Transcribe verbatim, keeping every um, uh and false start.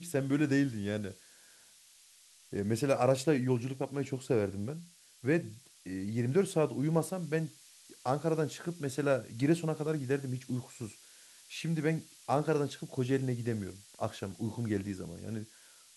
Sen böyle değildin yani. E, mesela araçla yolculuk yapmayı çok severdim ben. Ve e, yirmi dört saat uyumasam ben Ankara'dan çıkıp mesela Giresun'a kadar giderdim hiç uykusuz. Şimdi ben Ankara'dan çıkıp Kocaeli'ne gidemiyorum. Akşam uykum geldiği zaman. Yani